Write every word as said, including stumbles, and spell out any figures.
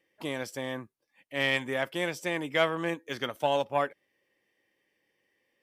Afghanistan, and the Afghanistani government is going to fall apart.